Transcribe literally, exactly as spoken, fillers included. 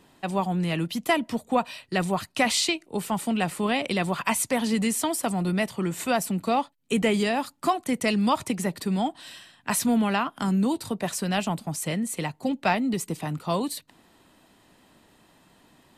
L'avoir emmené à l'hôpital? Pourquoi l'avoir caché au fin fond de la forêt et l'avoir aspergé d'essence avant de mettre le feu à son corps? Et d'ailleurs, quand est-elle morte exactement? À ce moment-là, un autre personnage entre en scène, c'est la compagne de Stefan Kraus.